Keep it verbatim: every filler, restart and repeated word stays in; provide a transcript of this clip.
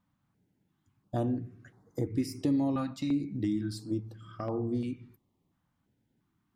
And epistemology deals with how we